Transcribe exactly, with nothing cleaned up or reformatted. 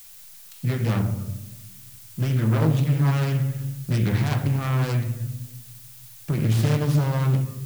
You're done. Leave your robes behind, leave your hat behind, put your sandals on,